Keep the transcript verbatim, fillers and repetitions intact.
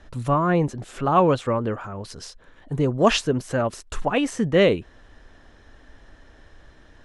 vines and flowers around their houses, and they wash themselves twice a day.